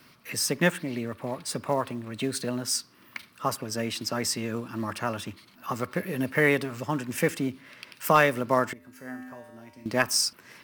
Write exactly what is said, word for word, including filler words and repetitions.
is significantly report, supporting reduced illness, hospitalisations, I C U and mortality. Of a, in a period of one hundred fifty-five laboratory confirmed COVID nineteen deaths,